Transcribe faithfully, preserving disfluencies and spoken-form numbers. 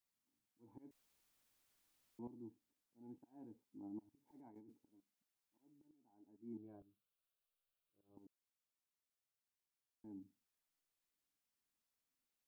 والحاجات برضه انا مش عارف، ما ما فيش حاجه عجبتني خالص. ساعات بند على القديم يعني. آه، تمام.